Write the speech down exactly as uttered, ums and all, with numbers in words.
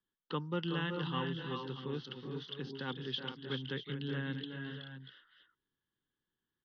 Cumberland House was the first post established when the inland